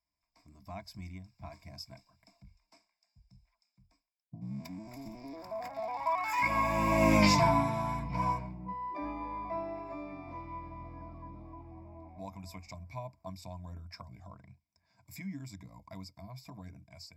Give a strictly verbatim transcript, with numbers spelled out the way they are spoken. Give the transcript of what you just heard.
from the Vox Media Podcast Network. Welcome to Switched on Pop. I'm songwriter Charlie Harding. A few years ago, I was asked to write an essay